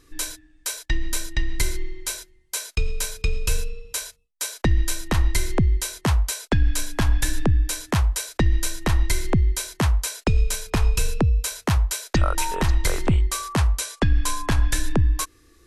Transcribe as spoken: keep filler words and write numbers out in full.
Touch it, baby.